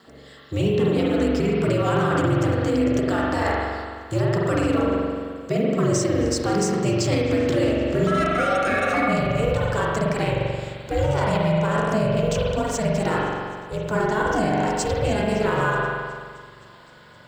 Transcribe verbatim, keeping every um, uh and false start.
மீண்டும் எமது கீழ்ப்படிவான அடிமைத்தனத்தை எடுத்துக்காட்ட இறக்கப்படுகிறோம். பெண் பொலிசில் ஸ்பரிசத்தை பெற்று மீண்டும் காத்திருக்கிறேன். பிள்ளையார் என்னை பார்த்து என்றும் போல் சிரிக்கிறார். இப்பொழுதாவது அச்சிறுமி இறங்குகிறாளா?